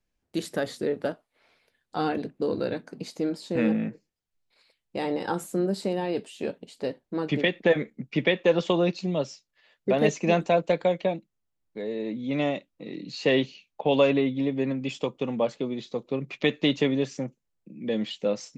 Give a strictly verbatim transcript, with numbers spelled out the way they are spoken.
Diş taşları da ağırlıklı olarak içtiğimiz şeyler. Hmm. Yani aslında şeyler yapışıyor işte magnezyum. Pipetle, pipetle de soda içilmez. Ben Pipet eskiden tel takarken e, yine e, şey kola ile ilgili benim diş doktorum, başka bir diş doktorum pipetle içebilirsin demişti aslında.